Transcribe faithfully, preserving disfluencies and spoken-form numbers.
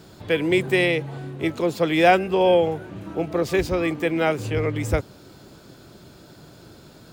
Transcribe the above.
Permite ir consolidando un proceso de internacionalización.